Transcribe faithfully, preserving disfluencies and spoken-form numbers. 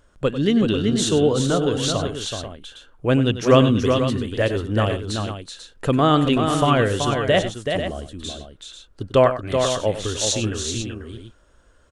But Lyndon saw another sight, when the drum beat in dead of night, commanding fires of death to light, the darkness of her scenery.